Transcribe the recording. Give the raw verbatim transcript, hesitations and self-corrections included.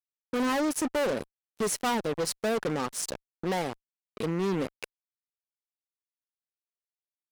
When I was a boy, his father was Burgomaster, mayor, in Munich.